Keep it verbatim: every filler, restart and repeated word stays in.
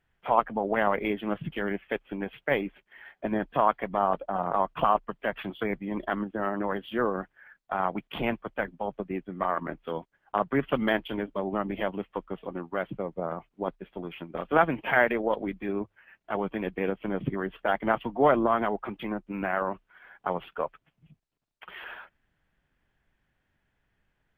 talk about where our agent of security fits in this space, and then talk about uh, our cloud protection. So if you're in Amazon or Azure, uh, we can protect both of these environments. So I'll briefly mention this, but we're going to be heavily focused on the rest of uh, what the solution does. So that's entirely what we do uh, within the data center security stack. And as we go along, I will continue to narrow our scope.